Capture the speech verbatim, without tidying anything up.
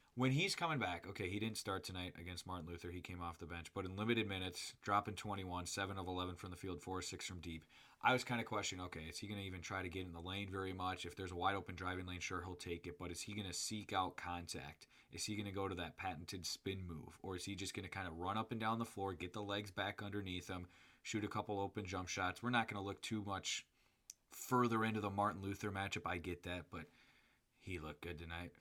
When he's coming back, okay, he didn't start tonight against Martin Luther. He came off the bench. But in limited minutes, dropping twenty-one, seven of eleven from the field, four of six from deep. I was kind of questioning, okay, is he going to even try to get in the lane very much? If there's a wide open driving lane, sure, he'll take it. But is he going to seek out contact? Is he going to go to that patented spin move? Or is he just going to kind of run up and down the floor, get the legs back underneath him, shoot a couple open jump shots? We're not going to look too much further into the Martin Luther matchup. I get that, but he looked good tonight.